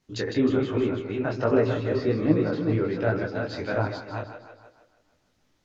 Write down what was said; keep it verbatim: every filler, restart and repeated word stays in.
Objectius a assolir. Estableix fefaentment les prioritats a considerar.